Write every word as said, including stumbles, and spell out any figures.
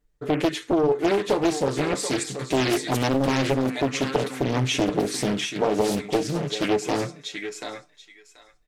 Porque, tipo, eu talvez sozinho assisto, porque a minha namorada já não curte tanto filme antigo, assim, tipo, alguma coisa antiga, sabe?